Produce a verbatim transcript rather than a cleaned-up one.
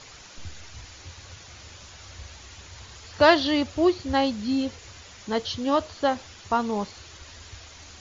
Скажи, пусть найди, начнется понос.